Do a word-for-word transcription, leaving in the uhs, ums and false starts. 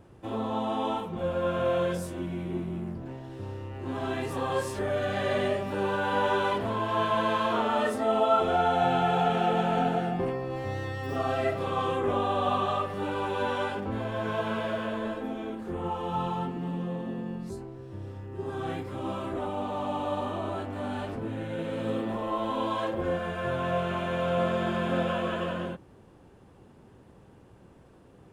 of mercy, lies our strength that has no end, like a rock that never crumbles, like a rod that will not bend.